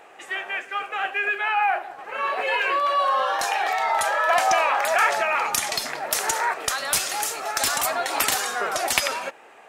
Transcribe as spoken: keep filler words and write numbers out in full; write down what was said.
Vi siete scordati di me! Bravi! Lasciala! Lasciala!